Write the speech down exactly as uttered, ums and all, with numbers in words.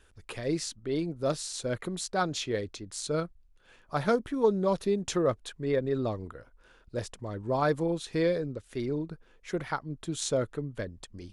The case being thus circumstantiated, sir, I hope you will not interrupt me any longer, lest my rivals here in the field should happen to circumvent me.